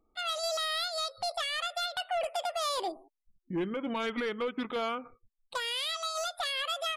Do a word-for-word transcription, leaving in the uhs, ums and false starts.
என்னதுமா இதுல என்ன வச்சிருக்கா?